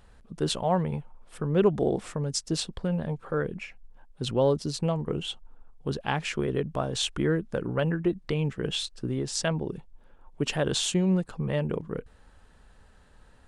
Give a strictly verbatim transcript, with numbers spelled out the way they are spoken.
But this army, formidable from its discipline and courage, as well as its numbers, was actuated by a spirit that rendered it dangerous to the assembly, which had assumed the command over it.